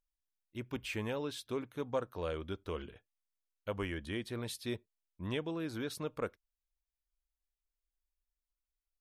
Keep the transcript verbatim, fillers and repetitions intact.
и подчинялась только Барклаю де Толли. Об ее деятельности не было известно практически.